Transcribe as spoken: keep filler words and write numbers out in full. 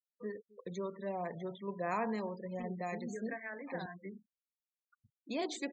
de, outra, de outro lugar, né? Outra realidade. De assim, outra realidade. E a dificuldade